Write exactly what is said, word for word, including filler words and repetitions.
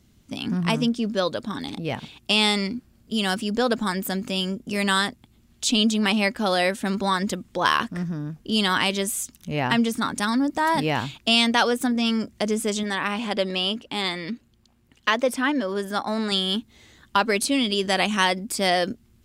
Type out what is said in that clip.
thing. Mm-hmm. I think you build upon it. Yeah. And, you know, if you build upon something, you're not changing my hair color from blonde to black. Mm-hmm. You know, I just, yeah. I'm just not down with that. Yeah. And that was something, a decision that I had to make. And at the time, it was the only opportunity that I had to